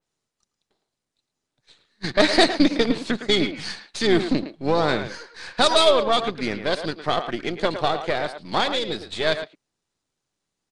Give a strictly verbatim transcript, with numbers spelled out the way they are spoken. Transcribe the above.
And in three, two, one. Hello and welcome to the Investment Property Income Podcast. My name is Jeff.